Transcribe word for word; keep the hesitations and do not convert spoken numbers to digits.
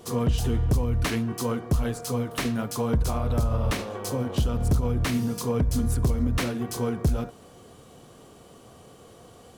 Goldstück, Goldring, Goldpreis, Goldfinger, Goldader, Goldschatz, Goldmine, Goldmünze, Goldmedaille, Goldblatt.